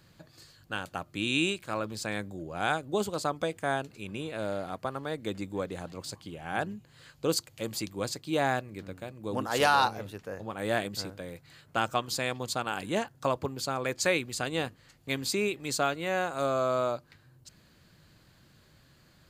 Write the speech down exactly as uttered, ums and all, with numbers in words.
Nah tapi kalau misalnya gua, gua suka sampaikan ini uh, apa namanya gaji gua di Hard Rock sekian, terus M C gua sekian gitu kan. Gua mun aya M C teh. Mun aya M C teh. Nah kalau misalnya mun sana aya, kalaupun misalnya let's say misalnya M C misalnya uh,